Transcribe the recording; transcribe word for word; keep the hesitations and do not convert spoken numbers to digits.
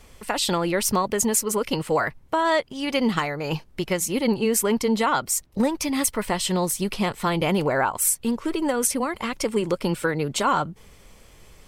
professional your small business was looking for. But you didn't hire me because you didn't use LinkedIn Jobs. LinkedIn has professionals you can't find anywhere else, including those who aren't actively looking for a new job,